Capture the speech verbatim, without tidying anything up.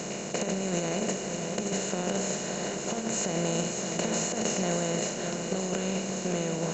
Cernywiaid, Rhiffordd, Pontsenni, Castell Newydd, Lowri, Myw.